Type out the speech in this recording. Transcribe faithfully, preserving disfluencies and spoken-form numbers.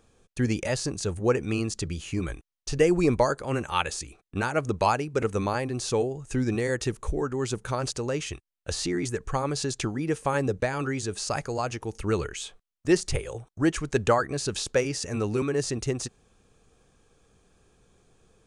through the essence of what it means to be human. Today we embark on an odyssey, not of the body but of the mind and soul, through the narrative corridors of Constellation, a series that promises to redefine the boundaries of psychological thrillers. This tale, rich with the darkness of space and the luminous intensity